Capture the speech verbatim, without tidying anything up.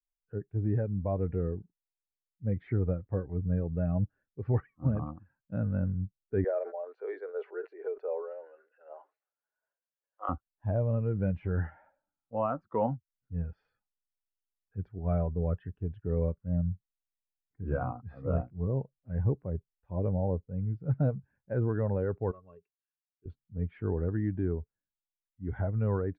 because he hadn't bothered to make sure that part was nailed down before he went. Uh-huh. And then they got him one, so he's in this ritzy hotel room and, you know, huh. having an adventure. Well, that's cool. Yes. It's wild to watch your kids grow up, man. Yeah. It's like, well, I hope I taught them all the things. As we're going to the airport, I'm like, just make sure whatever you do, you have no rights